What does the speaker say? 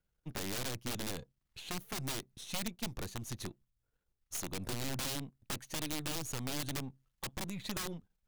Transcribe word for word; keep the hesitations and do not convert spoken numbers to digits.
തയ്യാറാക്കിയതിന് chef എന്നെ ശരിക്കും പ്രശംസിച്ചു. സുഗന്ധങ്ങളുടെയും ടെക്സ്ചറുകളുടെയും സംയോജനം അപ്രതീക്ഷിതവും